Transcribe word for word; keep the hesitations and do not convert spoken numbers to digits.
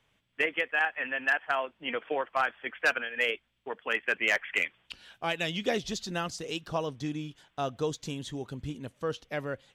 They get that, and then that's how, you know, four, five, six, seven, and eight were placed at the X Games. All right, now you guys just announced the eight Call of Duty uh, Ghost teams who will compete in the first ever